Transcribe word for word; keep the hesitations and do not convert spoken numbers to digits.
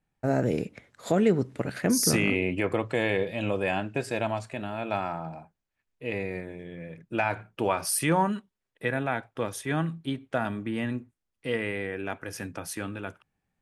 de Hollywood, por ejemplo, ¿no? Sí, yo creo que en lo de antes era más que nada la, eh, la actuación, era la actuación y también eh, la presentación del actor.